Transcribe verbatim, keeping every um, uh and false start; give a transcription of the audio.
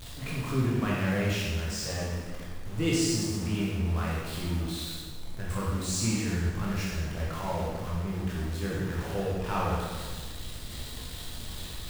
I concluded my narration. I said, "This is the being whom I accuse, and for whose seizure and punishment I call upon you to exert your whole power.